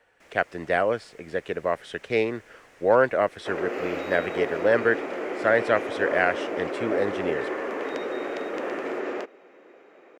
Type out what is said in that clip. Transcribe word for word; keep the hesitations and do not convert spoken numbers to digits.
Captain Dallas, Executive Officer Kane, Warrant Officer Ripley, Navigator Lambert, Science Officer Ash, and two engineers.